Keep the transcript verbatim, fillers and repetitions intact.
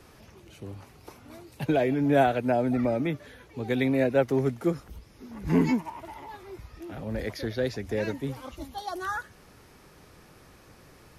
So, ang layo nung nilakad namin ni Mami. Magaling na yata tuhod ko. Ako na-exercise, nag-therapy.